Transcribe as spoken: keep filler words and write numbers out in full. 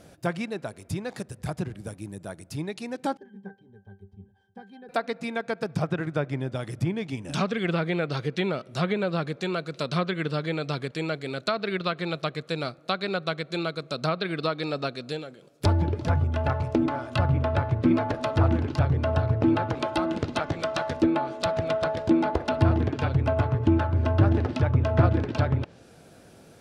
Tagine tagetina kat thatri tagine tagetina kina thatri tagine tagetina. Tagine tagetina kat thatri tagine tagetina kina. Thatri tagine tagetina. Tagine tagetina kat thatri tagine tagetina kina. Thatri tagine tagetina. Tagine tagetina kat thatri tagine tagetina kina. Thatri tagine tagetina. Tagine tagetina kat thatri tagine tagetina kina. Tagine tagetina. Tagine tagetina kat thatri tagine tagetina. Thatri tagine. Thatri tagine.